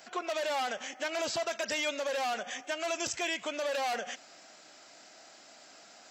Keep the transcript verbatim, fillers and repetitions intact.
ാണ് ഞങ്ങൾ സദഖ ചെയ്യുന്നവരാണ്, ഞങ്ങൾ നിസ്കരിക്കുന്നവരാണ്.